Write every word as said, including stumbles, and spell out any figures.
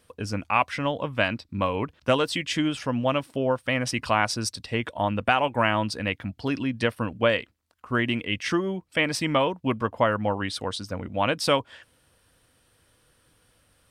is an optional event mode that lets you choose from one of four fantasy classes to take on the battlegrounds in a completely different way. Creating a true fantasy mode would require more resources than we wanted, so